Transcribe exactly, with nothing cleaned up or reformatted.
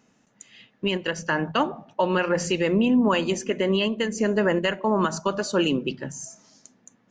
Mientras tanto, Homer recibe mil muelles que tenía intención de vender como mascotas olímpicas.